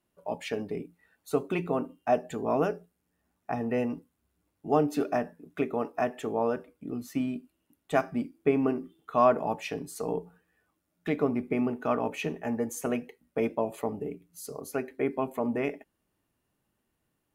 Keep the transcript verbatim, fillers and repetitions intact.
option D. So click on add to wallet, and then once you add click on add to wallet, you'll see tap the payment card option. So click on the payment card option and then select PayPal from there. So select PayPal from there.